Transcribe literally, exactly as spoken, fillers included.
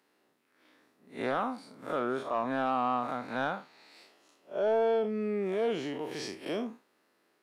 Ja, det kan jeg. Ja. Um, jeg er sikker på fysikken.